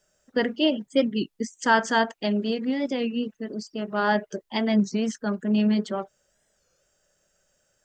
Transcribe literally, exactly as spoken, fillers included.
करके फिर साथ साथ एमबीए भी हो जाएगी, फिर उसके बाद एमएनसीज कंपनी में जॉब।